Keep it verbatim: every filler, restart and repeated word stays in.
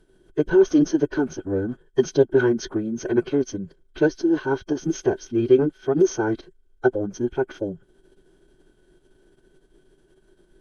They passed into the concert room and stood behind screens and a curtain, close to the half-dozen steps leading from the side up onto the platform.